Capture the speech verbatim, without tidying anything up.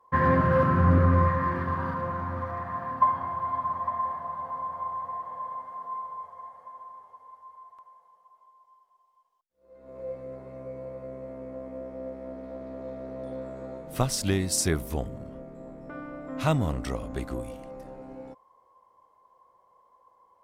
فصل سوم. همان را بگویید.